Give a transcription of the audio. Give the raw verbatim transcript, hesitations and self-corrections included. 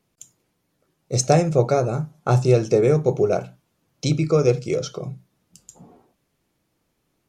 Está enfocada hacia el tebeo popular, típico del quiosco.